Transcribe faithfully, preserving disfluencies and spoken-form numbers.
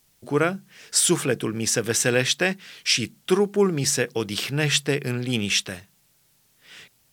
bucură, sufletul mi se veselește și trupul mi se odihnește în liniște.